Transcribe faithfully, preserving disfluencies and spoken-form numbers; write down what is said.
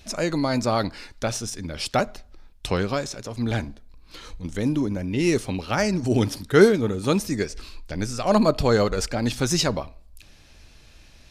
allgemein sagen, dass es in der Stadt teurer ist als auf dem Land. Und wenn du in der Nähe vom Rhein wohnst, in Köln oder sonstiges, dann ist es auch nochmal teuer oder ist gar nicht versicherbar.